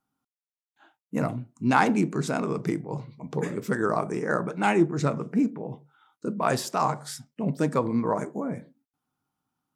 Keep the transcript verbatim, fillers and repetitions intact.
You know, ninety percent of the people, I'm pulling a figure out of the air, but ninety percent of the people that buy stocks don't think of them the right way.